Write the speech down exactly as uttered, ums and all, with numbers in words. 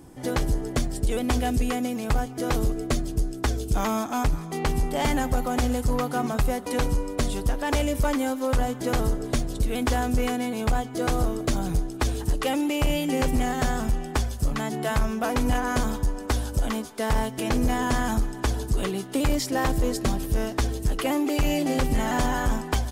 Sijui ningambia nini watu. Uh uh. Tena kwako nilikuwa kama fiatu. Nachotaka nilifanya over right. Sijui nitambia nini watu. uh. I can't believe now. Unatamba now. Unitake now. Really this life is not fair. I can't believe now.